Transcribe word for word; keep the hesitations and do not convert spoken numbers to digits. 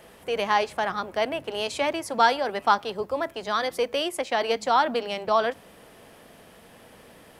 रिहाइश फराहम करने के लिए शहरी सूबाई और वफाकी हुकूमत की जानिब से तेईस अशारिया चार बिलियन डॉलर